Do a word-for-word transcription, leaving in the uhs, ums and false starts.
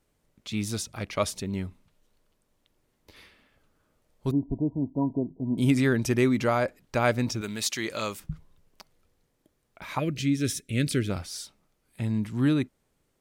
Jesus, I trust in you. Well, these petitions don't get any easier, and today we dry, dive into the mystery of how Jesus answers us and really